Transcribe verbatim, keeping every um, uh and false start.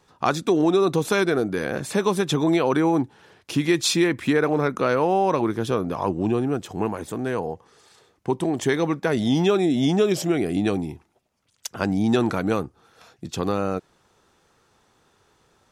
아직도 오 년은 더 써야 되는데 새 것에 적응이 어려운 기계치의 비애라고는 할까요? 라고 이렇게 하셨는데 아, 오 년이면 정말 많이 썼네요. 보통 제가 볼 때 한 이 년이, 이 년이 수명이야, 이 년이. 한 이 년 가면 이 전화